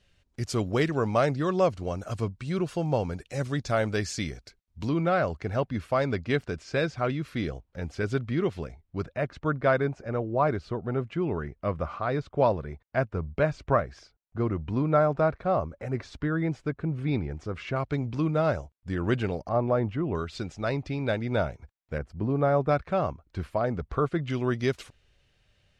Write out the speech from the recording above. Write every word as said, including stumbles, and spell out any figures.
It's a way to remind your loved one of a beautiful moment every time they see it. Blue Nile can help you find the gift that says how you feel and says it beautifully, with expert guidance and a wide assortment of jewelry of the highest quality at the best price. Go to Blue Nile dot com and experience the convenience of shopping Blue Nile, the original online jeweler since nineteen ninety-nine. That's Blue Nile dot com to find the perfect jewelry gift.